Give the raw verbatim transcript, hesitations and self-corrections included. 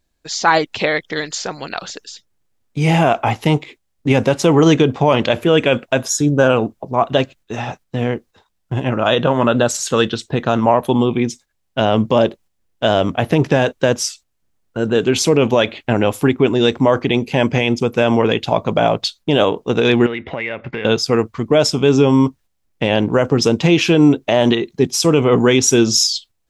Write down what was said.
a side character in someone else's. Yeah, I think yeah, that's a really good point. I feel like I've I've seen that a, a lot. Like there, I don't know. I don't want to necessarily just pick on Marvel movies, um, but um, I think that that's uh, that there's sort of like I don't know, frequently like marketing campaigns with them where they talk about you know they really play up the sort of progressivism and representation, and it, it sort of erases